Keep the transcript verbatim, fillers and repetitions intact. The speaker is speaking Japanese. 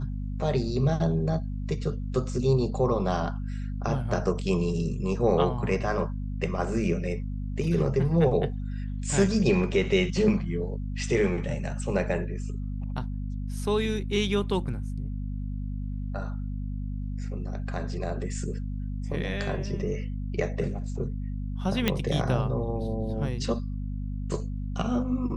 っぱり今になってちょっと次にコロナあったはいはい。時に日本遅れあたのってまずいよねっていうのでもうあ。はい。次に向けて準備をしてるみたいな、そんな感じです。あ、そういう営業トークなんですね。あ、そんな感じなんです。へそんな感じえ。でやってます。な初めてので、あ聞いた。はの、い。ちょっと、あん